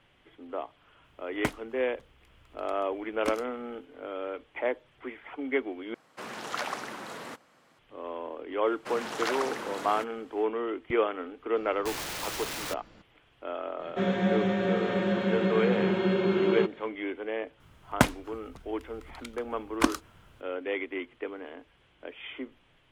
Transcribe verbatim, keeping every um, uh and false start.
있습니다. 어, 예컨대 어, 우리나라는 어, 백구십삼 개국 어, 열 번째로 어, 많은 돈을 기여하는 그런 나라로 바꿨습니다. 어, 그, 그 년도에 유엔 정기유산에 한국은 오천삼백만 불을 어, 내게 돼 있기 때문에